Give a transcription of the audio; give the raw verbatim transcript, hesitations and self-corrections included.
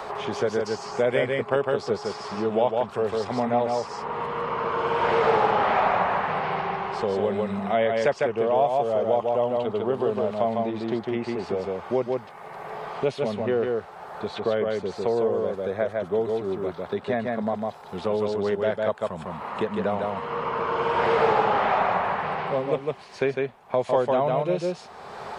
She said, it's, it's, that ain't the purpose. It's, it's, you're walking for someone else. So, so when, when I accepted her offer, I walked down to the river and I found these two pieces of wood. This, this one here, here describes the sorrow that they have to go through, but they can't come up. There's always a way back up from getting down. Well, look, look, see, see how far down it is?